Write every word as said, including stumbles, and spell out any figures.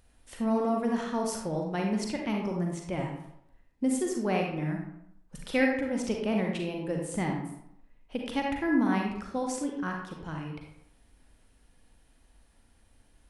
thrown over the household by Mister Engelman's death, Missus Wagner, with characteristic energy and good sense, had kept her mind closely occupied.